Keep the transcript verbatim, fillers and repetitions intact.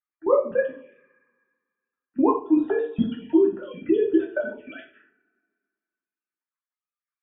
Well then, what possessed you to go down this vista of light?